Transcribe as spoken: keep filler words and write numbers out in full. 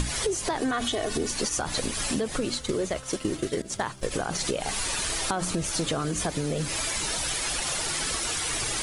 "Is that matter of Mister Sutton, the priest who was executed in Stafford last year?" asked Mister John suddenly.